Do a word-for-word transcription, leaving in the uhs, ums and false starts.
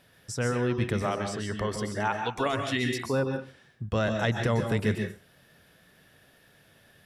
necessarily because obviously you're posting that LeBron James clip, but I don't think it